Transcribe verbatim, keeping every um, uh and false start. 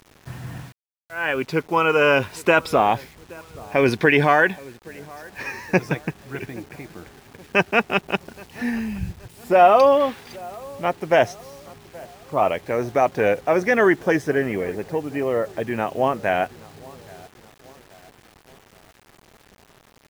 All right, we took one of the steps off. How was it? Pretty hard? It was like ripping paper. So, not the best product. I was about to, I was going to replace it anyways. I told the dealer I do not want that.